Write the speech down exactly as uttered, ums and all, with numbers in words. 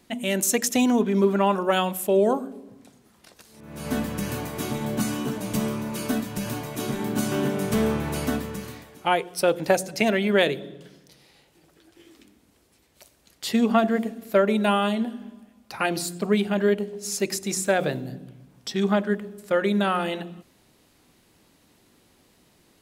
And sixteen, we'll be moving on to round four. All right, so contestant ten, are you ready? two hundred thirty-nine times three hundred sixty-seven. two hundred thirty-nine